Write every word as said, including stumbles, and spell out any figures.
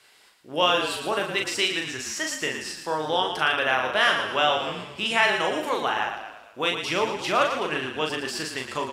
was one of Nick Saban's assistants for a long time at Alabama. Well, he had an overlap when Joe Judge was an assistant coach